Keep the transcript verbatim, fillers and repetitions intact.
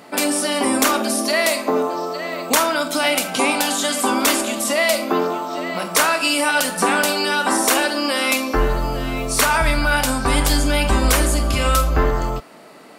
Been sending up the state. Wanna play the game, that's just a risk you take. My doggy held it down, he never said a name. Sorry, my new bitches make you insecure.